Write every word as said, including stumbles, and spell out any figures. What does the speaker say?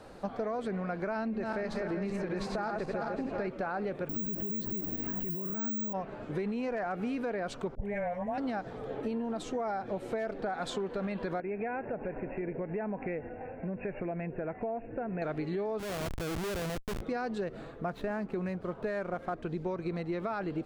Notte Rosa in una grande festa d'inizio d'estate per tutta Italia, per tutti i turisti che vorranno venire a vivere, a scoprire la Romagna in una sua offerta assolutamente variegata, perché ci ricordiamo che non c'è solamente la costa meravigliosa, le nostre riviere e le nostre spiagge, ma c'è anche un entroterra fatto di borghi medievali, di